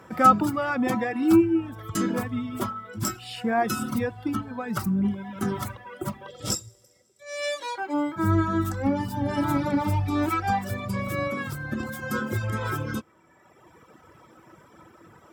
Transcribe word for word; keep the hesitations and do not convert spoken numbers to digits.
Пока пламя горит в крови, счастье ты возьми.